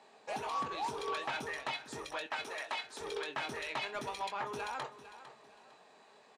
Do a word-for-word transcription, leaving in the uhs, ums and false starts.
El otro y suéltate, suéltate, suéltate, que nos vamos para un lado.